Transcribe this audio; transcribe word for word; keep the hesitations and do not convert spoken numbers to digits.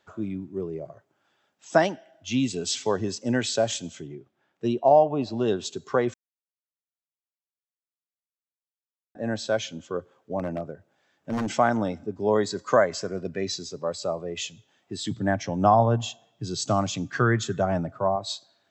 who you really are. Thank Jesus for his intercession for you, that he always lives to pray for intercession for one another. And then finally, the glories of Christ that are the basis of our salvation. His supernatural knowledge, his astonishing courage to die on the cross,